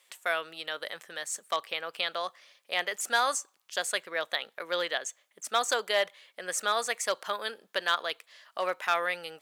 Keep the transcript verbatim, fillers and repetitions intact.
from, you know, the infamous volcano candle, and it smells just like the real thing. It really does. It smells so good, and the smell is like so potent, but not like overpowering and